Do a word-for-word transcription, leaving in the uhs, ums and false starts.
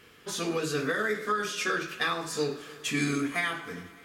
So it was the very first church council to happen.